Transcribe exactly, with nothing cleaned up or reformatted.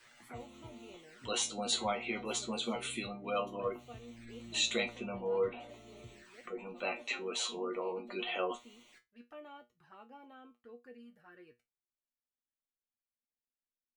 Bless the ones who aren't here. Bless the ones who aren't feeling well, Lord. Strengthen them, Lord. Bring them back to us, Lord, all in good health.